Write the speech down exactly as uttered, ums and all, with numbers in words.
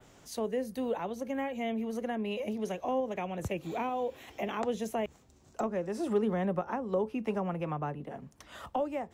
So this dude, I was looking at him, he was looking at me, and he was like, oh, like, I want to take you out. And I was just like, okay, this is really random, but I low-key think I want to get my body done. Oh, yeah.